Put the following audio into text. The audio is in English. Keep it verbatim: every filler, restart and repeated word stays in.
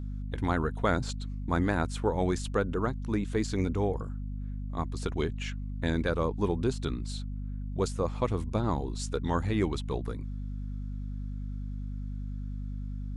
At my request, my mats were always spread directly facing the door, opposite which, and at a little distance, was the hut of boughs that Marheya was building.